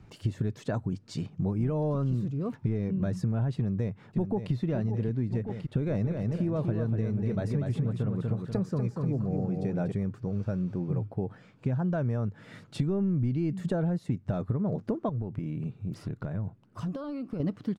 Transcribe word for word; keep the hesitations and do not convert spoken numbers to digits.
기술에 투자하고 있지. 뭐 이런 기술이요? 예 음. 말씀을 하시는데 뭐 꼭 기술이 아니더라도 이제 저희가 엔에프티와 관련된 게 말씀해 주신 것처럼 그런 확장성이 크고 뭐 이제 나중에 부동산도 그렇고 이게 한다면 지금 미리 투자를 할 수 있다. 그러면 어떤 방법이 있을까요? 간단하게 그 엔에프티를